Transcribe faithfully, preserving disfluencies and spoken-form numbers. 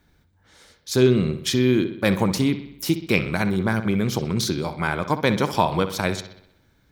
ซึ่งชื่อเป็นคนที่ที่เก่งด้านนี้มากมีหนังส่งหนังสือออกมาแล้วก็เป็นเจ้าของเว็บไซต์